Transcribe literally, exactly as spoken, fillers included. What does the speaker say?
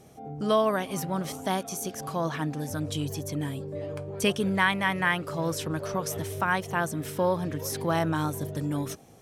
Laura is one of thirty-six call handlers on duty tonight, taking nine nine nine calls from across the five thousand four hundred square miles of the North.